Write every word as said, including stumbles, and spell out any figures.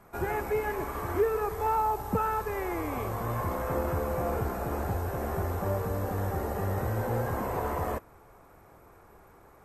Champion, beautiful Bobby!